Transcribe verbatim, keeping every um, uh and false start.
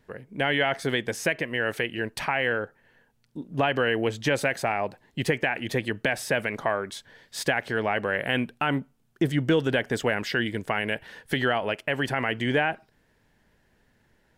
Right. Now you activate the second Mirror of Fate, your entire library was just exiled. You take that, you take your best seven cards, stack your library. And I'm if you build the deck this way, I'm sure you can find it, figure out like every time I do that,